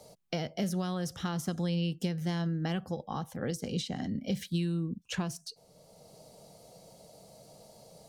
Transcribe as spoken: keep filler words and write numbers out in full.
as well as possibly give them medical authorization if you trust